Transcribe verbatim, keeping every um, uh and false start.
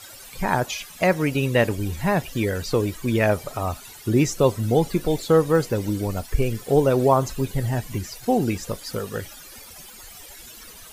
catch everything that we have here. So if we have a list of multiple servers that we want to ping all at once, we can have this full list of servers.